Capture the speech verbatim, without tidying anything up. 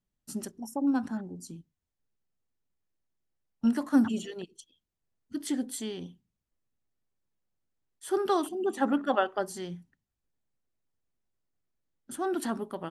진짜 딱 타는 거지. 엄격한 기준이 있지. 그치, 그치. 손도, 손도 잡을까 말까지. 손도 잡을까